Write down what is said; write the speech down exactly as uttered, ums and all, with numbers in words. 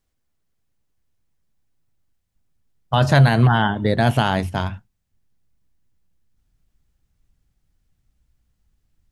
เพราะฉะนั้นมา Data Science ซะ